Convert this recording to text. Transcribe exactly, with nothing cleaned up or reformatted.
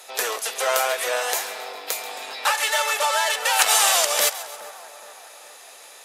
Built to thrive, yeah. I think that we've all had enough.